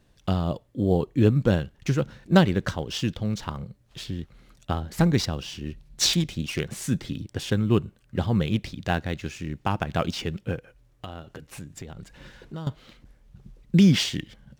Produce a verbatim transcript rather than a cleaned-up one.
呃，我原本就说那里的考试通常是呃三个小时，七题选四题的申论，然后每一题大概就是八百到一千二呃个字这样子。那历史